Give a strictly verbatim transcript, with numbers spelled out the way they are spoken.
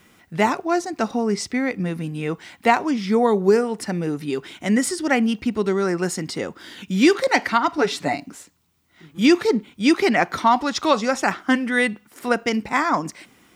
That wasn't the Holy Spirit moving you. That was your will to move you. And this is what I need people to really listen to. You can accomplish things. Mm-hmm. You can, you can accomplish goals. You lost a hundred flipping pounds.